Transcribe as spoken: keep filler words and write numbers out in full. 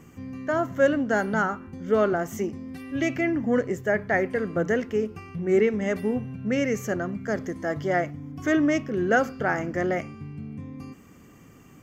ਤਾਂ ਫਿਲਮ ਦਾ ਨਾਂ ਰੌਲਾ ਸੀ, ਲੇਕਿਨ ਹੁਣ ਇਸ ਦਾ ਟਾਈਟਲ ਬਦਲ ਕੇ ਮੇਰੇ ਮਹਿਬੂਬ ਮੇਰੇ ਸਨਮ ਕਰ ਦਿੱਤਾ ਗਿਆ ਹੈ। ਫਿਲਮ ਇੱਕ ਲਵ ਟਰਾਇੰਗਲ ਹੈ।